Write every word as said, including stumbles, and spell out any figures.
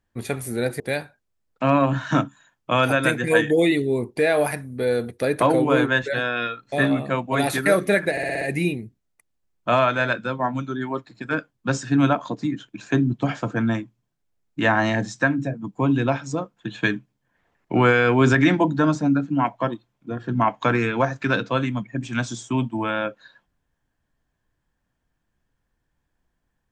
شمس الزناتي بتاع. اه اه لا لا، حاطين دي حقيقة. كاوبوي وبتاع، واحد ب- بطاقية هو يا الكاوبوي باشا وبتاع. اه فيلم اه انا كاوبوي عشان كده كده. قلت لك ده قديم. اه لا لا، ده معمول له ريورك كده، بس فيلم لا خطير، الفيلم تحفة فنية. يعني هتستمتع بكل لحظة في الفيلم. و- وذا جرين بوك ده مثلا، ده فيلم عبقري. ده فيلم عبقري، واحد كده ايطالي ما بيحبش الناس السود و...